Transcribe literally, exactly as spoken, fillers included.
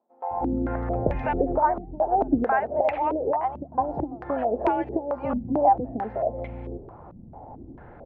Seven starts with a five-minute walk to any classroom or college museum campus.